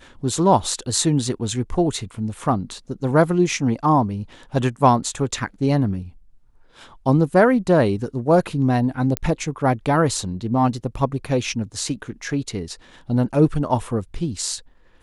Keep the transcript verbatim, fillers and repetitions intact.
was lost as soon as it was reported from the front that the Revolutionary Army had advanced to attack the enemy. On the very day that the working men and the Petrograd garrison demanded the publication of the secret treaties and an open offer of peace,